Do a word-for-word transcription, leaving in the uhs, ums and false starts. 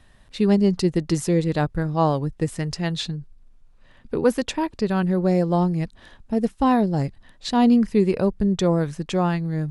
She went into the deserted upper hall with this intention, but was attracted on her way along it by the firelight shining through the open door of the drawing-room.